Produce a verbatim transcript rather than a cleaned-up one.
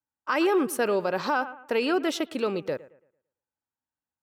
अयं सरोवरः त्रयोदश किलोमीटर्